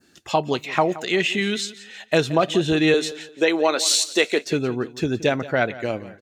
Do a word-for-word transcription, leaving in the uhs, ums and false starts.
public health issues as much as it is they want to stick it to the to the Democratic governor.